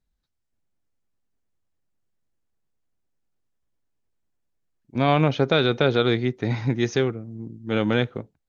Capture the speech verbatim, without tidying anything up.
No, no, ya está, ya está, ya lo dijiste. Diez euros, me lo merezco.